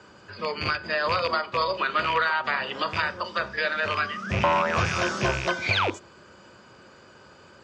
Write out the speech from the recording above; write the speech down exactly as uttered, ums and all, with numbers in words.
ชมมาแซวว่าบางตัวก็เหมือนมโนราบ่ายหิมพานต์ต้องสะเทือนอะไรประมาณนี้